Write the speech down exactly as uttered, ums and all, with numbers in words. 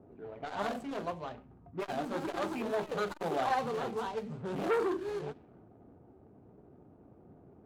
You're like, I want to see your love life. Yeah, that's what I was see more personal life. All the love life.